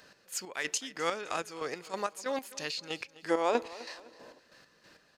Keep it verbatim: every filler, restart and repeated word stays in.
zu I T-Girl, also Informationstechnik-Girl.